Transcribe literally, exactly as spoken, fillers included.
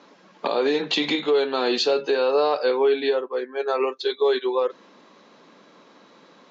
Adin txikikoena izatea da egoiliar baimena lortzeko hirugarren arrazoia.